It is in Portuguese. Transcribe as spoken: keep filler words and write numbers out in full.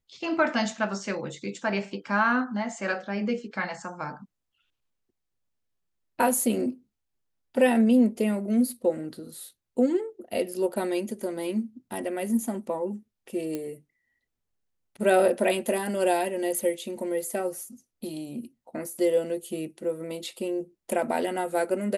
O que é importante para você hoje? O que te faria ficar, né, ser atraída e ficar nessa vaga? Assim, para mim tem alguns pontos. Um é deslocamento também, ainda mais em São Paulo, que para para entrar no horário, né, certinho comercial s- e considerando que provavelmente quem trabalha na vaga não